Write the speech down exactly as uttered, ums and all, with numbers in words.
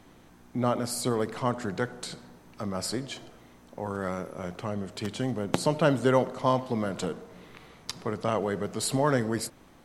not necessarily contradict a message or a, a time of teaching, but sometimes they don't complement it, put it that way. But this morning we